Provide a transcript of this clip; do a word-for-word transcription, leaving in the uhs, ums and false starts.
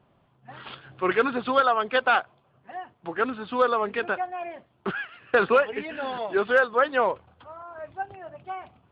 ¿Por qué no se sube a la banqueta? ¿Eh? ¿Por qué no se sube a la banqueta? ¿Quién eres? El dueño. Yo soy el dueño. Oh, ¿el dueño de qué?